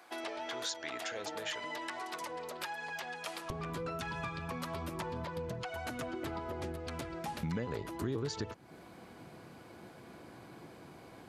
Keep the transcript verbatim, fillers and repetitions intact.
Two-speed transmission. Many realistic